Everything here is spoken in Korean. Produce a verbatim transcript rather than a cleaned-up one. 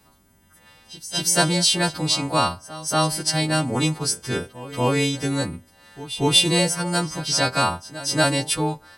십삼 일 신화통신과 사우스차이나 모닝포스트, 더웨이 등은 보 쉰의 상남프 기자가 지난해 초